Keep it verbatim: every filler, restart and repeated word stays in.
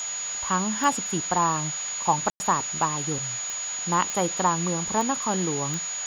ทั้งห้าสิบสี่ปรางของปราสาทบายนณใจกลางเมืองพระนครหลวง